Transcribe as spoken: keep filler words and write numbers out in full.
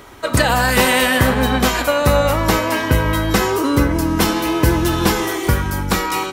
Diane.